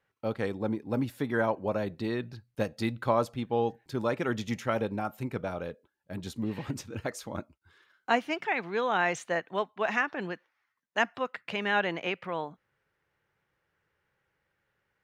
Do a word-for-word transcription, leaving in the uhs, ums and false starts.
okay, let me let me figure out what I did that did cause people to like it? Or did you try to not think about it and just move on to the next one? I think I realized that, well, what happened with that book came out in April